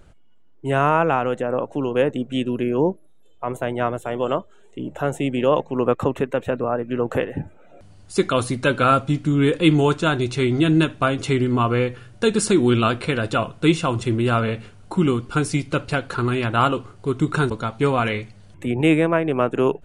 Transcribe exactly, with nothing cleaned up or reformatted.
များလာတော့ကြတော့အခုလိုပဲဒီပြည်သူတွေကိုအမဆိုင်ညာမဆိုင်ပေါ့နော်ဒီဖန်ဆီးပြီးတော့အခုလိုပဲခုတ်ထစ်တက်ဖြတ်သွားတယ်ပြုလုပ်ခဲ့တယ်စစ်ကောင်စီတပ်ကပြည်သူတွေအိမ်မောကြနေချိန်ညက်နက်ပိုင်းချိန်တွေမှာပဲတိတ်တဆိတ်ဝင်လာခဲ့တာကြောင့်တိတ်ရှောင်ချိန်မရပဲခုလိုဖန်ဆီးတက်ဖြတ်ခံလိုက်ရတာလို့ကိုတူခန့်ကပြောပါတယ်ဒီနေကင်းပိုင်းတွေမှာသူတို့